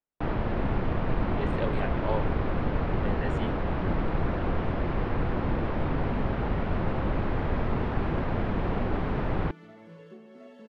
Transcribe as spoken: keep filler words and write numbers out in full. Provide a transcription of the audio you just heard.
لسه قوي يعني اه لذيذ.